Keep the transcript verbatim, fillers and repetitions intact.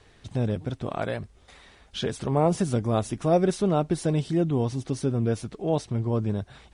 repertoare. Šest romansi za glas i klavir su napisani hiljadu osamsto sedamdeset osme. godine